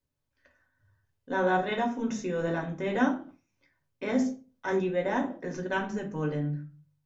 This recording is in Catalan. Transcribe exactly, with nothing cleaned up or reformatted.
La darrera funció de l'antera és alliberar els grans de pol·len.